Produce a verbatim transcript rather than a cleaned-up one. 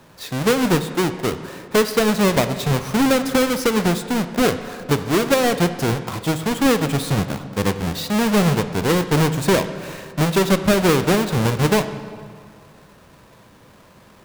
증명이 될 수도 있고요. 헬스장에서 마주치는 훌륭한 트레이너성이 될 수도 있고, 네, 뭐가 됐든 아주 소소해도 좋습니다. 여러분이 신뢰가는 것들을 보내주세요. 문자샵 팔구일공, 장문 백 원,